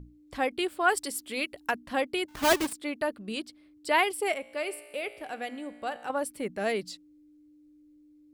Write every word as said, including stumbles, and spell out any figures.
Thirty first street आ thirty third स्ट्रीटक बीच चारि सए एकैस एट्थ एवेन्यू पर अवस्थित अछि।